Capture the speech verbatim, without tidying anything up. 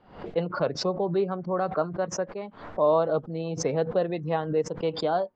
इन खर्चों को भी हम थोड़ा कम कर सकें और अपनी सेहत पर भी ध्यान दे सकें। क्या